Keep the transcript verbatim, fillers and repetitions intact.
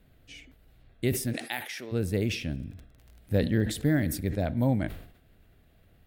It's an actualization that you're experiencing at that moment.